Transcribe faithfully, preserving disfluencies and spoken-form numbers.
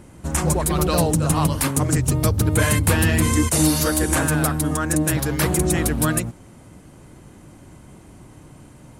Walking my dog, the holler. I'ma hit you up with the bang bang. You fools recognize the lock, we running things and make you change the running.